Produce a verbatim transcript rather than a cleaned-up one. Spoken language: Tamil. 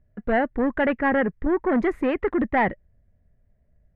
இப்ப பூக்கடைக்காரர் பூ கொஞ்சம் சேர்த்து கொடுத்தார்.